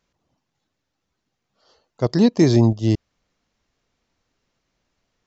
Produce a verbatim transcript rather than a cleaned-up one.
котлеты из индейки